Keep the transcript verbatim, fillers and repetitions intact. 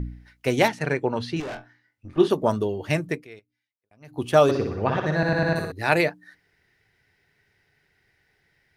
que ya es reconocida, incluso cuando gente que han escuchado dice, pero vas a tener área.